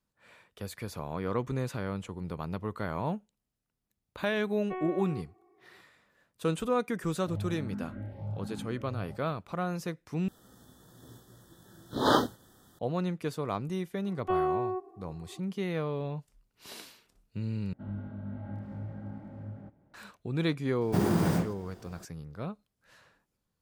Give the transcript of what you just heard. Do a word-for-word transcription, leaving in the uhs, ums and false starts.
계속해서 여러분의 사연 조금 더 만나볼까요? 팔공오오님, 전 초등학교 교사 도토리입니다. 어제 저희 반 아이가 파란색 붐 어머님께서 람디 팬인가봐요. 너무 신기해요. 음 오늘의 귀여워 했던 학생인가?